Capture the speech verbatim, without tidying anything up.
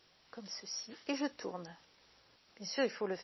comme ceci, et je tourne. Bien sûr, il faut le